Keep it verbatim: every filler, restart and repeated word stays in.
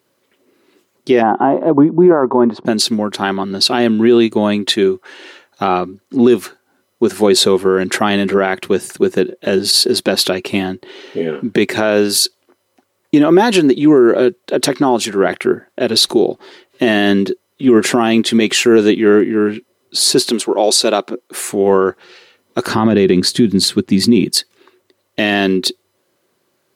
Yeah, I, I, we, we are going to spend some more time on this. I am really going to um, live with VoiceOver and try and interact with, with it as, as best I can. Yeah. Because, you know, imagine that you were a, a technology director at a school and you were trying to make sure that your your systems were all set up for accommodating students with these needs. And